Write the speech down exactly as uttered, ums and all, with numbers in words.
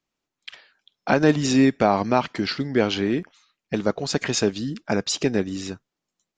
Analysée par Marc Schlumberger, elle va consacrer sa vie à la psychanalyse.